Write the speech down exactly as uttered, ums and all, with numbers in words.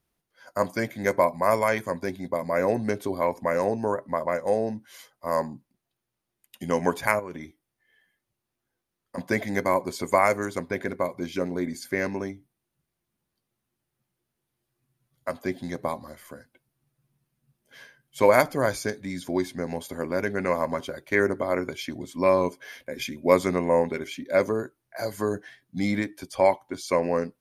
I'm thinking about my life. I'm thinking about my own mental health, my own, my, my own, um, you know, mortality. I'm thinking about the survivors. I'm thinking about this young lady's family. I'm thinking about my friend. So after I sent these voice memos to her, letting her know how much I cared about her, that she was loved, that she wasn't alone, that if she ever, ever needed to talk to someone,